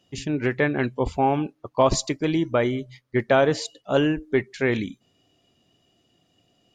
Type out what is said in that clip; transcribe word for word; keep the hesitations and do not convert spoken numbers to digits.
written and performed acoustically by guitarist Al Pitrelli.